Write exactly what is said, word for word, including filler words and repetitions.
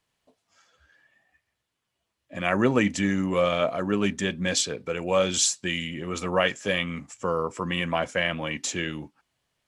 And I really do, uh, I really did miss it, but it was the, it was the right thing for, for me and my family to,